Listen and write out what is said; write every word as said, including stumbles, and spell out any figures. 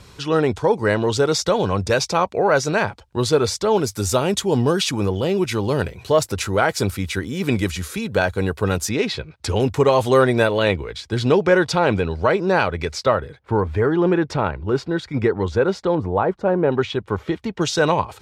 learning program Rosetta Stone on desktop or as an app. Rosetta Stone is designed to immerse you in the language you're learning. Plus, the True Accent feature even gives you feedback on your pronunciation. Don't put off learning that language. There's no better time than right now to get started. For a very limited time, listeners can get Rosetta Stone's lifetime membership for fifty percent off